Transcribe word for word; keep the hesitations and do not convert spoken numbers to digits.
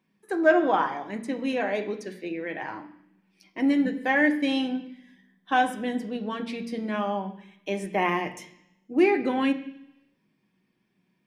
Just a little while until we are able to figure it out. And then the third thing, husbands, we want you to know is that we're going